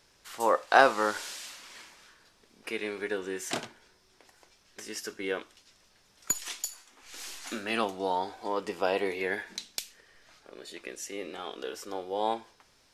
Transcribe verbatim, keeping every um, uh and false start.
forever getting rid of this. This used to be a middle wall or divider here. I don't know if you can see it now. There's no wall.